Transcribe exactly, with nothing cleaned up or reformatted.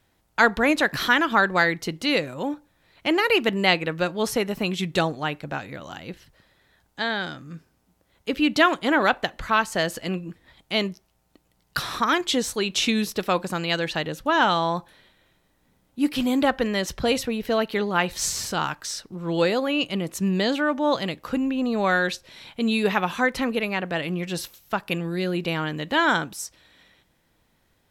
our brains are kind of hardwired to do, and not even negative, but we'll say the things you don't like about your life. Um, if you don't interrupt that process and and consciously choose to focus on the other side as well, you can end up in this place where you feel like your life sucks royally and it's miserable and it couldn't be any worse, and you have a hard time getting out of bed and you're just fucking really down in the dumps.